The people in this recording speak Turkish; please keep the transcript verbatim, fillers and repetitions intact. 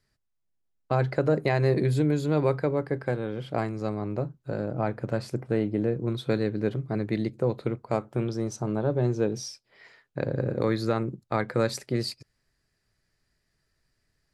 Arkada yani üzüm üzüme baka baka kararır aynı zamanda. Ee, arkadaşlıkla ilgili bunu söyleyebilirim. Hani birlikte oturup kalktığımız insanlara benzeriz. Ee, o yüzden arkadaşlık ilişkisi